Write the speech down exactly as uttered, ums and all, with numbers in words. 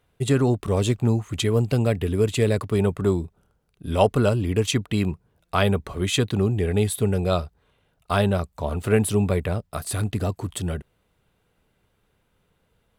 Manager ఓ ప్రాజెక్ట్ను విజయవంతంగా deliver చేయలేకపోయినప్పుడు, లోపల లీడర్షిప్ టీం ఆయన భవిష్యత్తును నిర్ణయిస్తుండగా ఆయన కాన్ఫరెన్స్ రూమ్ బయట అశాంతిగా కూర్చున్నాడు.